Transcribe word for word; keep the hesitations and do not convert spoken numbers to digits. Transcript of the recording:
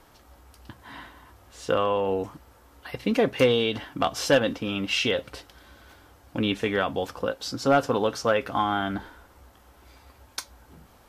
So I think I paid about seventeen shipped when you figure out both clips. And so that's what it looks like on